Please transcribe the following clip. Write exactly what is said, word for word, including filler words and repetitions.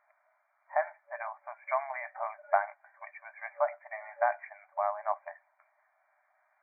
Hence, it also strongly opposed banks, which was reflected in his actions while in office.